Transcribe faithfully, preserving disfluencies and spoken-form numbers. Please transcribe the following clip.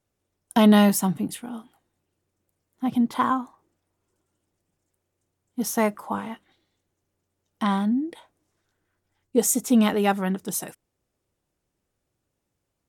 I know something's wrong. I can tell. You're so quiet. And you're sitting at the other end of the sofa.